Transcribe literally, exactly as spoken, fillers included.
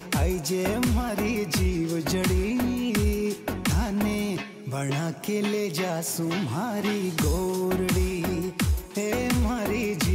आइजे मारी जीव जड़ी थाने बना के ले जा सुम्हारी गोरड़ी। हे मारी